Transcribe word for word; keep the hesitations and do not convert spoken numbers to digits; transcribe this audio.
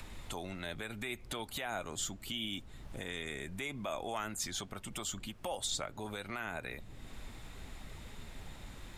un verdetto chiaro su chi eh, debba o anzi soprattutto su chi possa governare